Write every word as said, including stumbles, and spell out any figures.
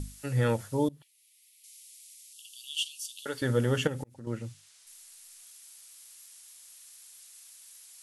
هي المفروض security evaluation conclusion.